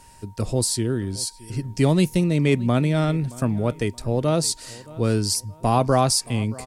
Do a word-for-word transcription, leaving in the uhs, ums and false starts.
the whole series. The only thing they made money on, from what they told us, was Bob Ross Incorporated